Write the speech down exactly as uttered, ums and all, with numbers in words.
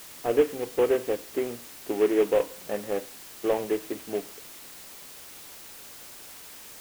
Other Singaporeans have things to worry about and have long days since moved.